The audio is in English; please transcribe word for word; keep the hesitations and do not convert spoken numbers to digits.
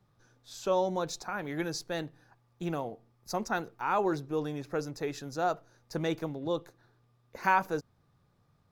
So much time. You're going to spend, you know, sometimes hours building these presentations up to make them look half as